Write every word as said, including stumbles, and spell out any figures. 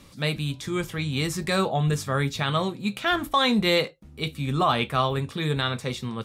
maybe two or three years ago on this very channel. You can find it if you like. I'll include an annotation on the